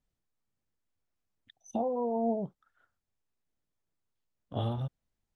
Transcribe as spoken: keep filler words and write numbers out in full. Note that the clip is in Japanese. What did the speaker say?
はあ。ああ。